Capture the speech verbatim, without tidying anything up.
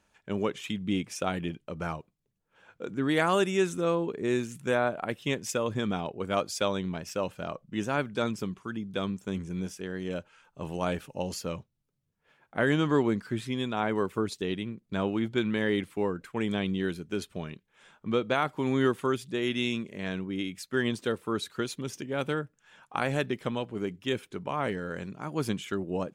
and what she'd be excited about. The reality is, though, is that I can't sell him out without selling myself out, because I've done some pretty dumb things in this area of life also. I remember when Christine and I were first dating. Now, we've been married for twenty-nine years at this point. But back when we were first dating and we experienced our first Christmas together, I had to come up with a gift to buy her, and I wasn't sure what